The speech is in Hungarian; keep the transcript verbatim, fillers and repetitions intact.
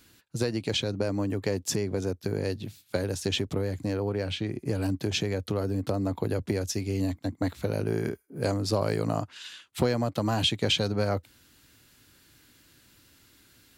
Az egyik esetben mondjuk egy cégvezető egy fejlesztési projektnél óriási jelentőséget tulajdonít annak, hogy a piaci igényeknek megfelelően zajjon a folyamat. A másik esetben a